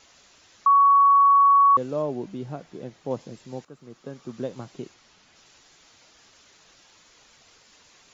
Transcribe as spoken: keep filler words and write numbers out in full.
The law would be hard to enforce and smokers may turn to black markets.